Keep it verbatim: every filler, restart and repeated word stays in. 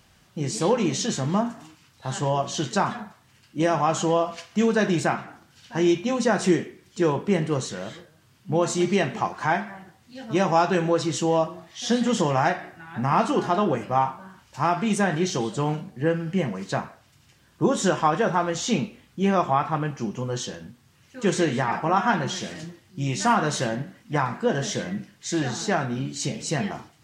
你手里是什么？他说是杖。耶和华说丢在地上，他一丢下去就变作蛇，摩西便跑开。耶和华对摩西说，伸出手来拿住他的尾巴，他必在你手中扔变为杖，如此好叫他们信耶和华他们祖宗的神，就是亚伯拉罕的神、以撒的神、雅各的神，是向你显现了。